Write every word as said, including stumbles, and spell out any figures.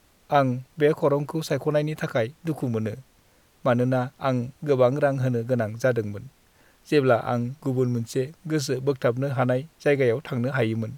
आं बे खरंखौ सायख'नायनि थाखाय दुखु मोनो, मानोना आं गोबां रां होनो गोनां जादोंमोन, जेब्ला आं गुबुन मोनसे गोसो बोगथाबनो हानाय जायगायाव थांनो हायोमोन।